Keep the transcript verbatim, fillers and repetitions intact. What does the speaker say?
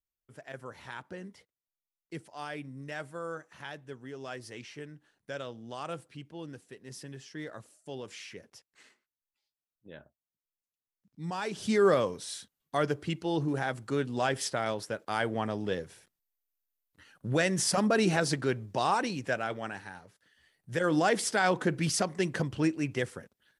have ever happened if I never had the realization that a lot of people in the fitness industry are full of shit. Yeah. My heroes are the people who have good lifestyles that I want to live. When somebody has a good body that I want to have, their lifestyle could be something completely different.